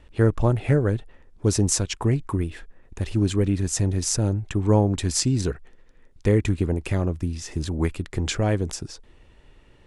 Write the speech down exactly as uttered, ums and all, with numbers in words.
Hereupon Herod was in such great grief that he was ready to send his son to Rome to Caesar, there to give an account of these his wicked contrivances.